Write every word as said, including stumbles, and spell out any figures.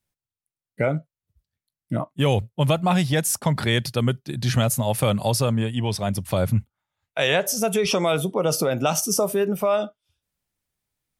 Gell? Ja. Jo, und was mache ich jetzt konkret, damit die Schmerzen aufhören, außer mir Ibos reinzupfeifen? Jetzt ist natürlich schon mal super, dass du entlastest auf jeden Fall.